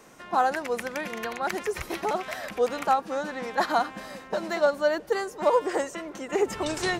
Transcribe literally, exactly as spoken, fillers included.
바라는 모습을 입력만 해주세요. 뭐든 다 보여드립니다. 현대건설의 트랜스포머 변신 기대 정지훈